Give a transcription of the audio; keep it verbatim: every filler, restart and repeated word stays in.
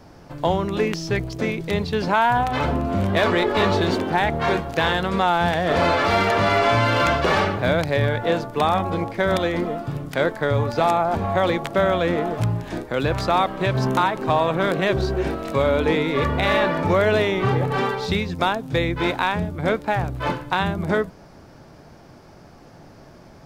Only sixty inches high, every inch is packed with dynamite. Her hair is blonde and curly, her curls are hurly-burly. Her lips are pips, I call her hips twirly and whirly. She's my baby, I'm her pap, I'm her